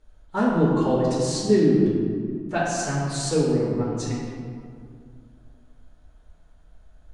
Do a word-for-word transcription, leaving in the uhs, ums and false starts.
I will call it a snood. That sounds so romantic.